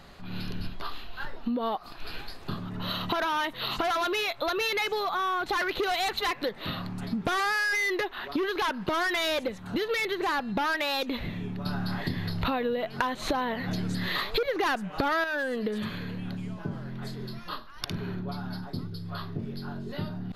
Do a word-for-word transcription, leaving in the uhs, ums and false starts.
Ma. Hold on, hold on. Let me let me enable uh Tyreek Hill X Factor. Burned. You just got burned. This man just got burned. Pardon it. Outside. He just got burned.